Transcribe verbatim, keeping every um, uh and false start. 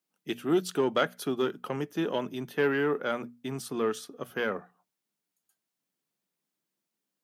Its roots go back to the Committee on Interior and Insular Affairs.